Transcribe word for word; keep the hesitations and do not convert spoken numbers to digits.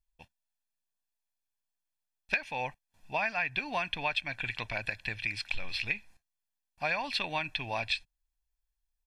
Therefore, while I do want to watch my critical path activities closely, I also want to watch